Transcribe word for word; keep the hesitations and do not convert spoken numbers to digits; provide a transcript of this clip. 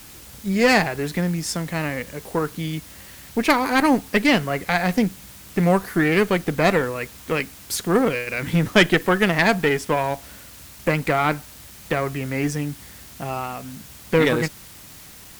Yeah, there's going to be some kind of a quirky, which I, I don't, again, like, I, I think the more creative, like, the better. Like, like screw it. I mean, like, if we're going to have baseball, thank God, that would be amazing. Um, yeah, gonna...